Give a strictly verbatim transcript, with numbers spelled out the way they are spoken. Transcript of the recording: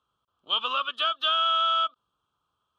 Wubba lubba dub dub!